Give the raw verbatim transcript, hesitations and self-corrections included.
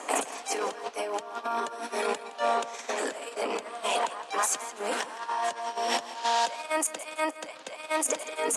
do what they want. Late at night, send me high. Dance, dance, dance, dance.